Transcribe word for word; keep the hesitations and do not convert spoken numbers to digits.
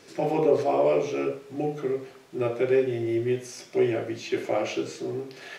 spowodowała, że mógł na terenie Niemiec pojawić się faszyzm.